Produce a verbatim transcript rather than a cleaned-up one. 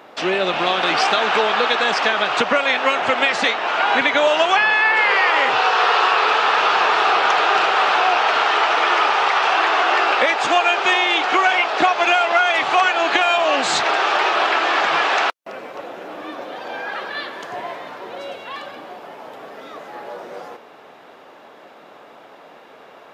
Three of them, Riley, still going. Look at this, Kevin. It's a brilliant run from Messi. Did he go all the way? It's one of the great Copa del Rey final goals.